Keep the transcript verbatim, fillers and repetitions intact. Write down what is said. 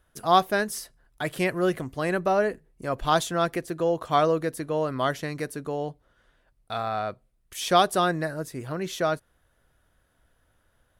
Offense, I can't really complain about it. You know, Pastrnak gets a goal, Carlo gets a goal, and Marchand gets a goal. Uh, shots on net. Let's see, how many shots?